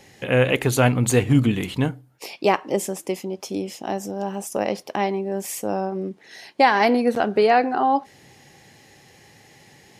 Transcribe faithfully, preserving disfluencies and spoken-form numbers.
äh, Ecke sein und sehr hügelig, ne? Ja, ist es definitiv. Also da hast du echt einiges, ähm, ja, einiges an Bergen auch.